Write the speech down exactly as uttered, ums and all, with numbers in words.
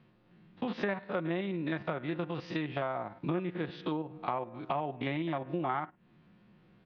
Por certo também, nessa vida, você já manifestou a alguém algum ato